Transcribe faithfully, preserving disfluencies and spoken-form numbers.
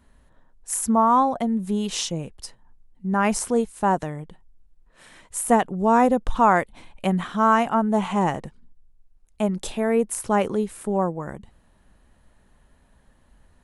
Small and V-shaped, nicely feathered, set wide apart and high on the head, and carried slightly forward.